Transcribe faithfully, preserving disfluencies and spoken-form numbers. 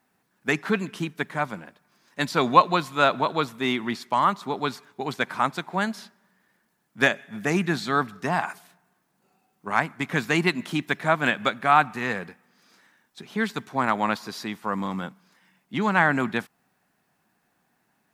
They couldn't keep the covenant. And so what was the what was the response? What was what was the consequence? That they deserved death, right? Because they didn't keep the covenant, but God did. So here's the point I want us to see for a moment. You and I are no different.